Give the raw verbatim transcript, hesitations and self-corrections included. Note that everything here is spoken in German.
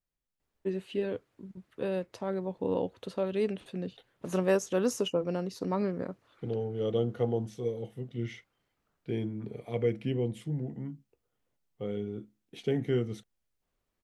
diese vier äh, Tage Woche auch total reden, finde ich. Also dann wäre es realistischer, wenn da nicht so ein Mangel wäre. Genau, ja, dann kann man es äh, auch wirklich den äh, Arbeitgebern zumuten, weil ich denke, das